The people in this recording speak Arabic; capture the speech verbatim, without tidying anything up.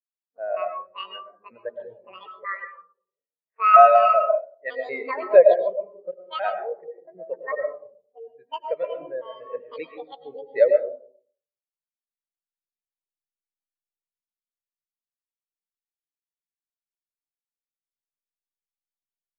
يعني انت ممكن متوفره كمان الخليج خصوصي قوي.